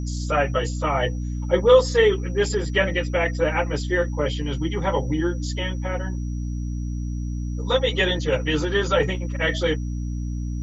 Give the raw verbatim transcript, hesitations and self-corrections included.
side by side. I will say, this is again, it gets back to the atmospheric question, is we do have a weird scan pattern. Let me get into it, because it is, I think, actually